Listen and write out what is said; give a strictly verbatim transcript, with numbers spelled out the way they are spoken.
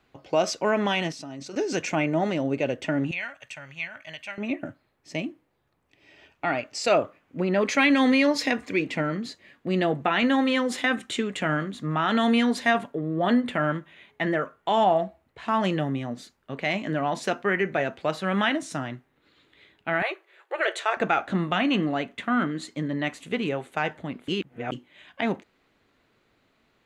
a plus or a minus sign. So this is a trinomial. We got a term here, a term here, and a term here. See? All right, so we know trinomials have three terms. We know binomials have two terms. Monomials have one term, and they're all polynomials, okay? And they're all separated by a plus or a minus sign. All right? We're going to talk about combining like terms in the next video, five point eight. I hope